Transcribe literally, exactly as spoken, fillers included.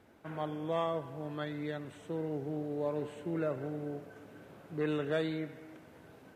الله من ينصره ورسله بالغيب